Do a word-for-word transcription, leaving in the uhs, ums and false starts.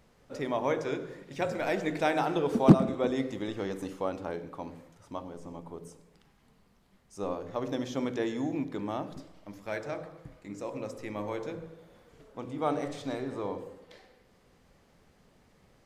Thema heute. Ich hatte mir eigentlich eine kleine andere Vorlage überlegt, die will ich euch jetzt nicht vorenthalten. Komm, das machen wir jetzt nochmal kurz. So, habe ich nämlich schon mit der Jugend gemacht. Am Freitag ging es auch um das Thema heute. Und die waren echt schnell so.